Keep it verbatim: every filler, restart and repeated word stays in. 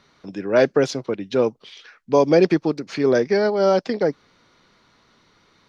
I'm the right person for the job. But many people feel like, yeah, well, I think I